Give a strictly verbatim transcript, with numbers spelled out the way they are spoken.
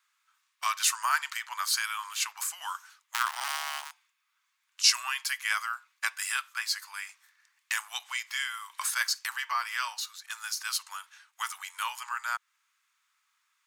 Uh, just reminding people, and I've said it on the show before, we're all joined together at the hip, basically, and what we do affects everybody else who's in this discipline, whether we know them or not.